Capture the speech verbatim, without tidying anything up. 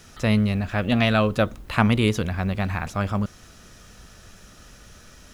ใจเย็นๆนะครับยังไงเราจะทำให้ดีที่สุดนะครับในการหาสร้อยข้อมือ